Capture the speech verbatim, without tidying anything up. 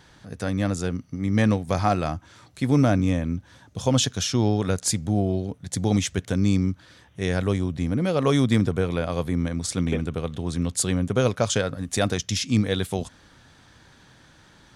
את העניין הזה ממנו והלאה, הוא כיוון מעניין, בכל מה שקשור לציבור, לציבור המשפטנים הלא יהודים. אני אומר, הלא יהודים מדבר לערבים מוסלמים, מדבר על דרוזים נוצרים, מדבר על כך שציינת יש תשעים אלף עורכי